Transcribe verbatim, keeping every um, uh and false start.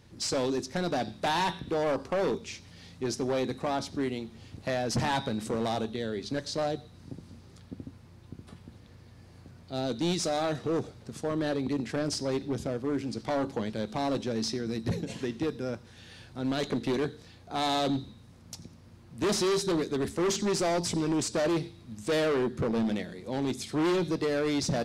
So it's kind of that backdoor approach is the way the crossbreeding has happened for a lot of dairies. Next slide. Uh, these are, oh, the formatting didn't translate with our versions of PowerPoint. I apologize here. They did, they did uh, on my computer. Um, this is the, the first results from the new study, very preliminary. Only three of the dairies had